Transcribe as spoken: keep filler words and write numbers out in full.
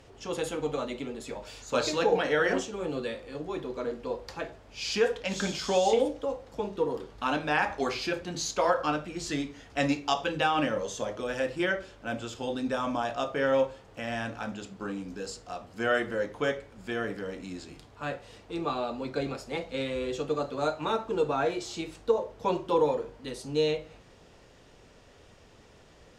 調整することができるんですよ。So I select my area. 面白いので覚えておかれると、はい。Shift and Control on a Mac or Shift and Start on a P C, and the up and down arrows. So I go ahead here, and I'm just holding down my up arrow, and I'm just bringing this up. Very, very quick, very, very easy. はい、今もう一回言いますね。えー、ショートカットが Mac の場合、Shift コントロールですね。